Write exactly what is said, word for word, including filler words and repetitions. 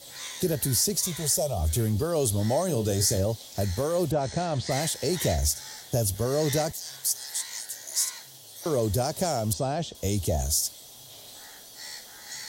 Get up to sixty percent off during Burrow's Memorial Day sale at burrow.com slash ACAST. That's burrow.com burrow.com slash ACAST.